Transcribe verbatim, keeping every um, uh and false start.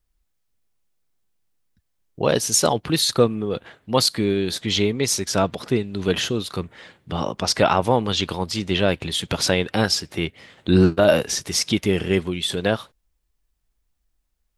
Ouais, c'est ça. En plus, comme euh, moi, ce que ce que j'ai aimé, c'est que ça a apporté une nouvelle chose, comme bah, parce qu'avant, moi, j'ai grandi déjà avec les Super Saiyan un, c'était là, c'était ce qui était révolutionnaire.